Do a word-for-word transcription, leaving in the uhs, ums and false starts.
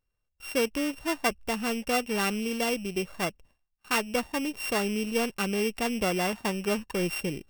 চতুৰ্থ সপ্তাহান্তত ৰামলীলাই বিদেশত সাত দশমিক ছয় মিলিয়ন আমেৰিকান ডলাৰ সংগ্ৰহ কৰিছিল।